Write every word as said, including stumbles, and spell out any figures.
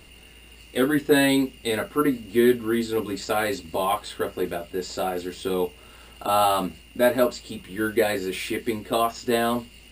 Everything in a pretty good, reasonably sized box, roughly about this size or so. Um, that helps keep your guys' shipping costs down.